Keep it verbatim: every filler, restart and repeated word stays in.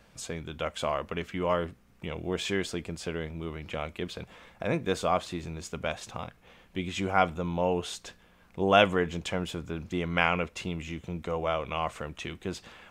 saying the Ducks are, but if you are, you know, we're seriously considering moving John Gibson, I think this offseason is the best time because you have the most leverage in terms of the, the amount of teams you can go out and offer him to. Because